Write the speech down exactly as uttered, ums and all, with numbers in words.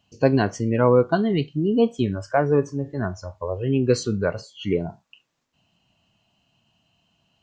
Стагнация мировой экономики негативно сказывается на финансовом положении государств-членов.